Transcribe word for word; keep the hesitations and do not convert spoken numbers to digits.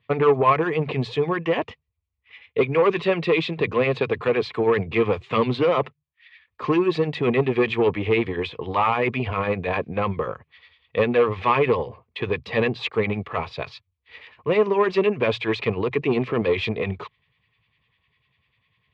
Underwater in consumer debt? Ignore the temptation to glance at the credit score and give a thumbs up. Clues into an individual's behaviors lie behind that number, and they're vital to the tenant screening process. Landlords and investors can look at the information and